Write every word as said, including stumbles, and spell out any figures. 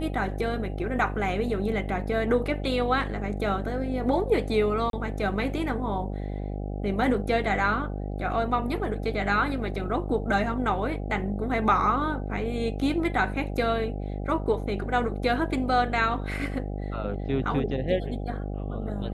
cái trò chơi mà kiểu nó độc lạ, ví dụ như là trò chơi đua cáp treo á, là phải chờ tới bốn giờ chiều luôn, phải chờ mấy tiếng đồng hồ thì mới được chơi trò đó. Trời ơi, mong nhất là được chơi trò đó, nhưng mà chừng rốt cuộc đời không nổi, đành cũng phải bỏ, phải kiếm cái trò khác chơi. Rốt cuộc thì cũng đâu được chơi hết Vinpearl đâu. Ờ, chưa chưa chơi hết.